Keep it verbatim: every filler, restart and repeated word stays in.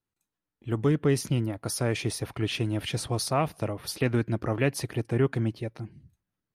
Любые пояснения, касающиеся включения в число соавторов, следует направлять Секретарю Комитета.